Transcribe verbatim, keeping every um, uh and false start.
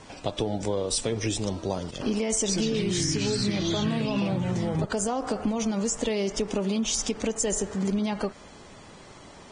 потом в своем жизненном плане. Илья Сергеевич сегодня по-новому показал, как можно выстроить управленческий процесс. Это для меня как